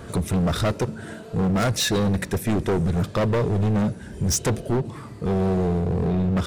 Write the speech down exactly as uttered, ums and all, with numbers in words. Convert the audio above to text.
يكون في المخاطر وما عادش نكتفي تو بالرقابه ولينا نستبقوا المخاطر